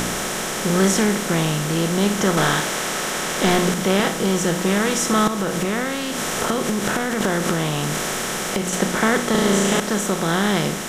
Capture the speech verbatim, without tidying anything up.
lizard brain, the amygdala. And that is a very small but very potent part of our brain. It's the part that has kept us alive.